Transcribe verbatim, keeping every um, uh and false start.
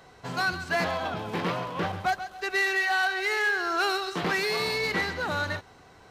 Sunset, but the beauty of you, sweet as honey.